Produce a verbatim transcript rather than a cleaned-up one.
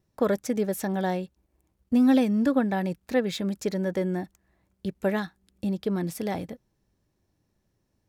കുറച്ച് ദിവസങ്ങളായി നിങ്ങൾ എന്തുകൊണ്ടാണ് ഇത്ര വിഷമിച്ചിരുന്നതെന്ന് ഇപ്പഴാ എനിക്ക് മനസ്സിലായത്.